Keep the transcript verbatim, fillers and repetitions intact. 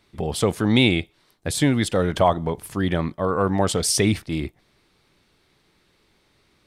So for me, as soon as we started to talk about freedom, or, or more so safety,